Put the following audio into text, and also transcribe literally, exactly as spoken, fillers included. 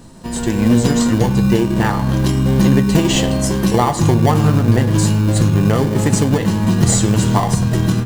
To users you want to date now. Invitations last for one hundred minutes, so you know if it's a win as soon as possible.